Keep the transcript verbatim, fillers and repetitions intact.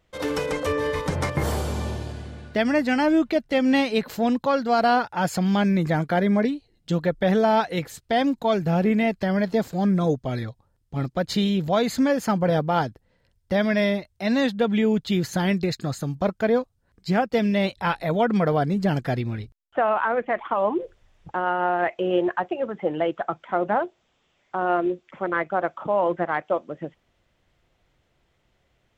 તેમણે જણાવ્યું કે તેમને એક ફોન કોલ દ્વારા આ સન્માનની જાણકારી મળી. જો કે પહેલા એક સ્પેમ કોલ ધારીને તેમણે તે ફોન ન ઉપાડ્યો, પણ પછી વોઇસમેલ સાંભળ્યા બાદ તેમણે એન એસ ડબલ્યુ ચીફ સાયન્ટિસ્ટનો સંપર્ક કર્યો, જ્યાં તેમને આ એવોર્ડ મળવાની જાણકારી મળી. So I was at home uh, in, I think it was in late October, um, when I got a call that I thought was a